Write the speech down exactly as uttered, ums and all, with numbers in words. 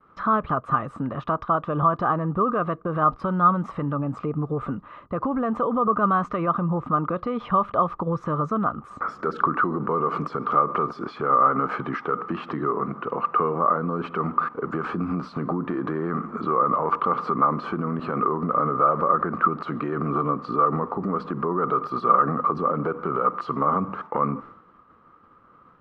Trahlplatz heißen. Der Stadtrat will heute einen Bürgerwettbewerb zur Namensfindung ins Leben rufen. Der Koblenzer Oberbürgermeister Joachim Hofmann-Göttich hofft auf große Resonanz. Das Kulturgebäude auf dem Zentralplatz ist ja eine für die Stadt wichtige und auch teure Einrichtung. Wir finden es eine gute Idee, so einen Auftrag zur Namensfindung nicht an irgendeine Werbeagentur zu geben, sondern zu sagen, mal gucken, was die Bürger dazu sagen, also einen Wettbewerb zu machen. Und